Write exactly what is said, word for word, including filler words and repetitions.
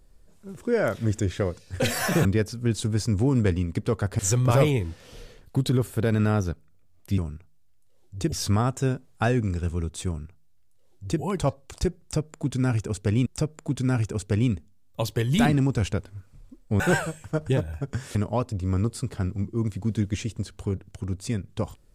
früher mich durchschaut. Und jetzt willst du wissen, wo in Berlin? Gibt doch gar kein... The Main. Gute Luft für deine Nase. Die Tipp, smarte Algenrevolution. Tipp, What? top, tipp, top, gute Nachricht aus Berlin. Top, gute Nachricht aus Berlin. Aus Berlin? Deine Mutterstadt. Und yeah. Eine Orte, die man nutzen kann, um irgendwie gute Geschichten zu pro- produzieren. Doch.